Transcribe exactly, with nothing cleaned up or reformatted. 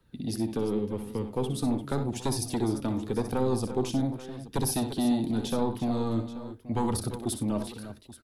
излита в космоса, но как въобще се стига за там? Откъде трябва да започнем, търсейки началото на българската космонавтика?